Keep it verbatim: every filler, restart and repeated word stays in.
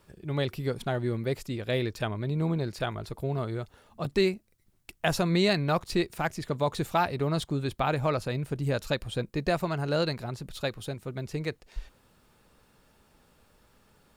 normalt kigger, snakker vi jo om vækst i reelle termer, men i nominelle termer, altså kroner og øre. Og det er så mere end nok til faktisk at vokse fra et underskud, hvis bare det holder sig inden for de her tre procent. Det er derfor, man har lavet den grænse på tre procent, for man tænker, at